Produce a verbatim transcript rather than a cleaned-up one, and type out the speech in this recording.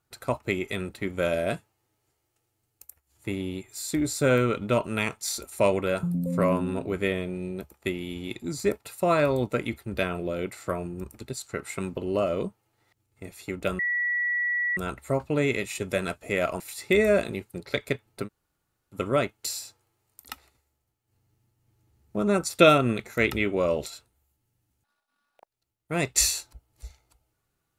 copy into there the suso.nats folder from within the zipped file that you can download from the description below. If you've done that properly, it should then appear on here, and you can click it to the right. When that's done, create new world. Right.